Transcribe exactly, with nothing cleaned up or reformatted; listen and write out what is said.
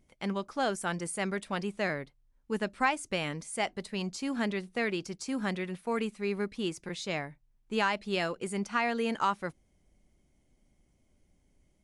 and will close on December twenty-third, with a price band set between two hundred thirty to two hundred forty-three rupees per share. The I P O is entirely an offer